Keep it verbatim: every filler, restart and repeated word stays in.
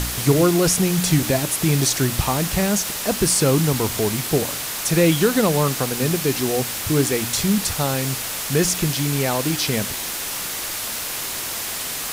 You're listening to That's the Industry Podcast, episode number forty-four. Today, you're going to learn from an individual who is a two-time Miss Congeniality champion.